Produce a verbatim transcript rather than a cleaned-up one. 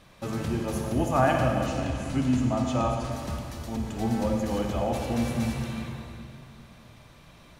Also hier das große Heimrennerstein für diese Mannschaft und darum wollen sie heute auftrumpfen.